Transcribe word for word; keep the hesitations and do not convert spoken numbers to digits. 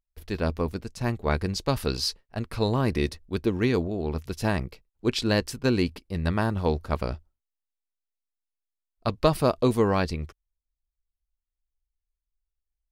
lifted up over the tank wagon's buffers and collided with the rear wall of the tank, which led to the leak in the manhole cover. A buffer overriding